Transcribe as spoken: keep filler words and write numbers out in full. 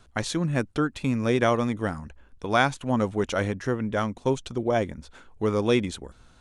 I soon had thirteen laid out on the ground, the last one of which I had driven down close to the wagons where the ladies were.